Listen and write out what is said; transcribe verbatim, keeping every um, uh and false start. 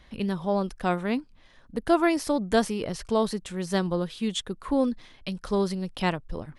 in a holland covering. The covering is so dusty as closely to resemble a huge cocoon enclosing a caterpillar.